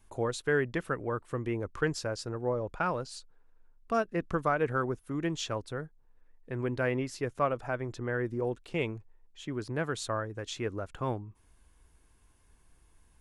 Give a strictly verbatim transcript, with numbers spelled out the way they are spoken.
Of course, very different work from being a princess in a royal palace, but it provided her with food and shelter, and when Dionysia thought of having to marry the old king, she was never sorry that she had left home.